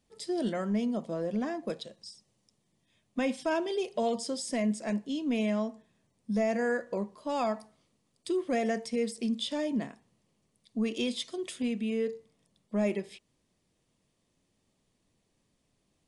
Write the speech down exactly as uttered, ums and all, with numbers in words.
to the learning of other languages. My family also sends an email, letter, or card to relatives in China. We each contribute, write a few